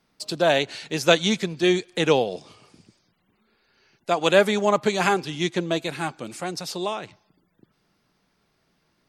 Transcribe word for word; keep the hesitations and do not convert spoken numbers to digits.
today is that you can do it all. That whatever you want to put your hand to, you can make it happen. Friends, that's a lie.